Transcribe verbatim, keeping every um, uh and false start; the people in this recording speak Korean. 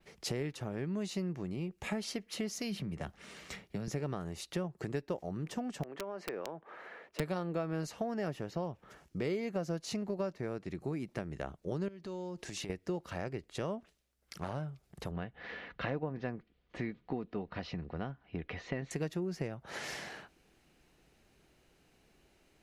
제일 젊으신 분이 팔십칠 세이십니다. 연세가 많으시죠? 근데 또 엄청 정정하세요. 제가 안 가면 서운해 하셔서 매일 가서 친구가 되어드리고 있답니다. 오늘도 두 시에 또 가야겠죠? 아, 정말 가요광장 듣고 또 가시는구나. 이렇게 센스가 좋으세요.